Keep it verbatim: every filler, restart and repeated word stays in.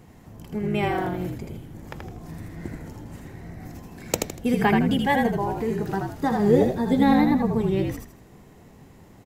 உண்மையாக இது கண்டிப்பாக அந்த பாட்டிலுக்கு பத்தாது. அதனால நம்ம கொஞ்சம்